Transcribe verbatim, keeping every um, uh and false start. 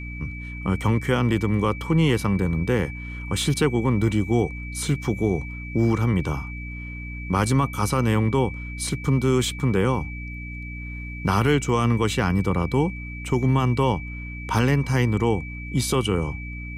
어, 경쾌한 리듬과 톤이 예상되는데 어, 실제 곡은 느리고 슬프고 우울합니다. 마지막 가사 내용도 슬픈 듯 싶은데요. 나를 좋아하는 것이 아니더라도 조금만 더 발렌타인으로 있어줘요.